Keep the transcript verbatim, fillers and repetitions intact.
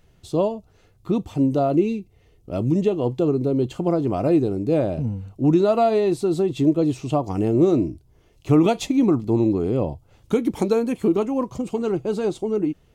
그래서 그 판단이 문제가 없다 그런 다음에 처벌하지 말아야 되는데 음. 우리나라에 있어서 지금까지 수사 관행은 결과 책임을 도는 거예요. 그렇게 판단했는데 결과적으로 큰 손해를 회사에 손해를